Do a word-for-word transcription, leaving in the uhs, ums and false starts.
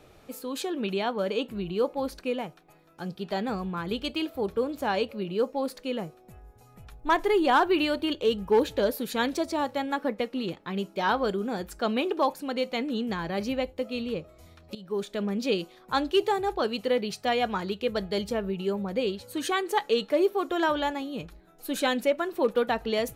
Social मीडियावर एक video post केलाय। अंकितानं मालिकेतील फोटोंचा एक व्हिडिओ पोस्ट केलाय। मात्र या व्हिडिओतील एक गोष्ट सुशांतच्या चाहत्यांना खटकली आणि त्यावरूनच कमेंट बॉक्समध्ये त्यांनी नाराजी व्यक्त केली आहे। ती गोष्ट म्हणजे अंकितानं पवित्र रिश्ता या मालिकेबद्दलच्या व्हिडिओमध्ये सुशांतचा एकही फोटो लावला नाहीये। सुशांतचे पण फोटो टाकले